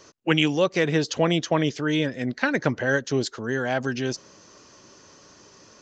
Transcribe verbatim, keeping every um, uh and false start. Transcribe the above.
when you look at his twenty twenty-three and, and kind of compare it to his career averages,